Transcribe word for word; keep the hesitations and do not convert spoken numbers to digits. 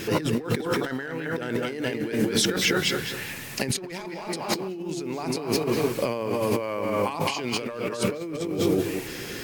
His work is primarily done in and with, with Scripture. And so we have lots of tools and lots of, of uh, options at our disposal